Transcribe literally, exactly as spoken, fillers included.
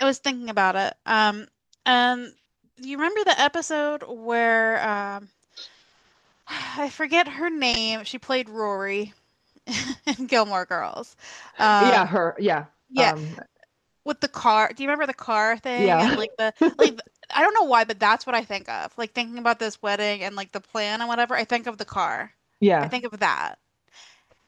I was thinking about it. Um, and you remember the episode where um, I forget her name. She played Rory in Gilmore Girls. Um, yeah, her. Yeah. Yeah. Um, with the car. Do you remember the car thing? Yeah. And like the like. I don't know why, but that's what I think of. Like thinking about this wedding and like the plan and whatever. I think of the car. Yeah. I think of that.